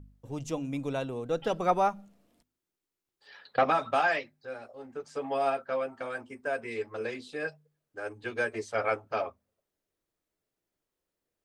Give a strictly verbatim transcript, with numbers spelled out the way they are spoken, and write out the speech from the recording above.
hujung minggu lalu. Doktor, apa khabar? Khabar baik uh, untuk semua kawan-kawan kita di Malaysia dan juga di serantau.